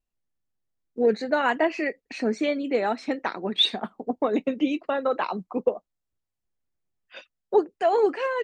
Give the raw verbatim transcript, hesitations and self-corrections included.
我知道啊，但是首先你得要先打过去啊，我连第一关都打不过。我等我看到